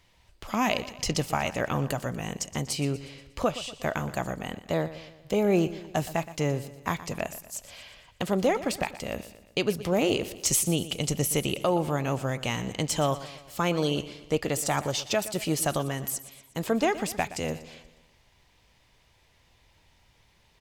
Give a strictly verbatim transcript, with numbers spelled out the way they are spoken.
pride to defy their own government and to push their own government. They're very effective activists. And from their perspective, it was brave to sneak into the city over and over again until finally they could establish just a few settlements. And from their perspective,